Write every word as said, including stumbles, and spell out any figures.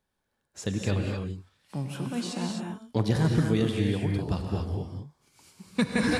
Salut Caroline. Bonjour Richard. On dirait un peu le voyage du héros, ton parcours.